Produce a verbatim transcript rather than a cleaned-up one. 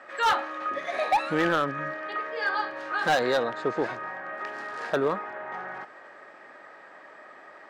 Go! وين عم؟ هاي يلا شوفوها حلوة؟